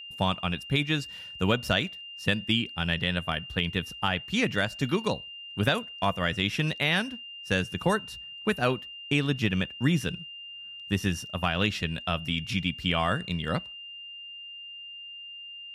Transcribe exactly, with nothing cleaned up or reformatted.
font on its pages, the website sent the unidentified plaintiff's I P address to Google without authorization and, says the court, without a legitimate reason. This is a violation of the G D P R in Europe.